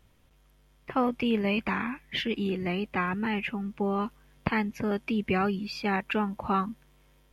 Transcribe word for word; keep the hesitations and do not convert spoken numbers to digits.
透地雷达是以雷达脉冲波探测地表以下状况，